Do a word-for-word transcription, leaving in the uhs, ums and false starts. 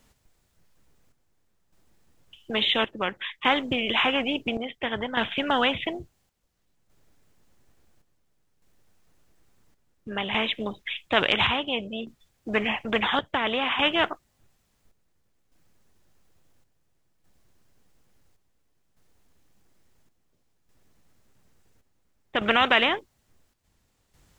مش شرط برضه. هل ب- الحاجة دي بنستخدمها في مواسم؟ ملهاش موسم. طب الحاجة دي بن- بنحط عليها حاجة؟ طب بنقعد عليها؟